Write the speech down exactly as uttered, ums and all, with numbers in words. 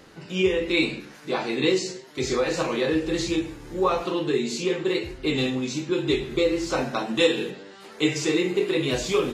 I E T de ajedrez que se va a desarrollar el tres y el cuatro de diciembre en el municipio de Vélez, Santander. Excelente premiación.